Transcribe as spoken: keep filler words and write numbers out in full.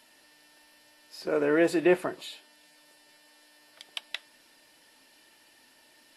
So there is a difference.